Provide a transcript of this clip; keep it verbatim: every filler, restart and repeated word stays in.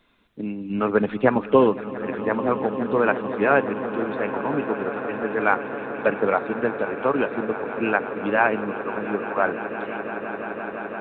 nos beneficiamos todos, nos beneficiamos al conjunto de la sociedad desde el punto de vista económico, pero también desde la vertebración del territorio, haciendo posible la actividad en nuestro medio rural.